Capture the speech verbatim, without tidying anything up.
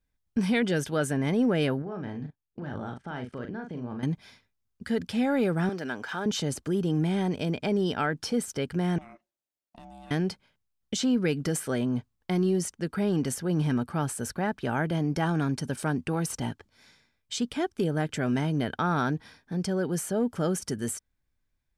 There just wasn't any way a woman, well, a five-foot-nothing woman, could carry around an unconscious, bleeding man in any artistic manner. And she rigged a sling and used the crane to swing him across the scrapyard and down onto the front doorstep. She kept the electromagnet on until it was so close to the